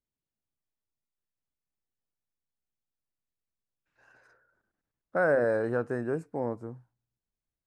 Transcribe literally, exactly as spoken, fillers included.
É, já tem dois pontos.